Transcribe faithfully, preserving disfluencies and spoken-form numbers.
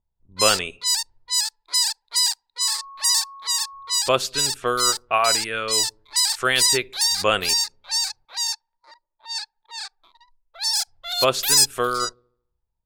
Bunny. Bustin' Fur Audio, Frantic Bunny. Bustin' Fur